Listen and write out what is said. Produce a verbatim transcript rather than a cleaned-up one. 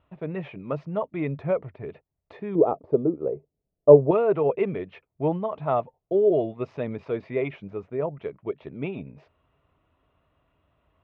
definition must not be interpreted too absolutely. A word or image will not have all the same associations as the object which it means.